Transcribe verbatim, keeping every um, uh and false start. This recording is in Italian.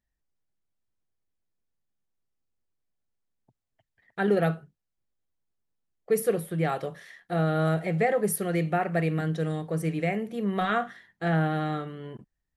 Allora, questo l'ho studiato. Eh, è vero che sono dei barbari e mangiano cose viventi, ma ehm,